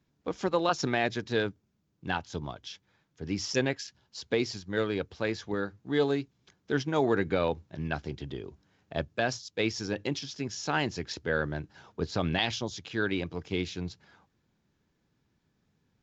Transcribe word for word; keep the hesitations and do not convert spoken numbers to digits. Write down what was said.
But for the less imaginative, not so much. For these cynics, space is merely a place where, really, there's nowhere to go and nothing to do. At best, space is an interesting science experiment with some national security implications,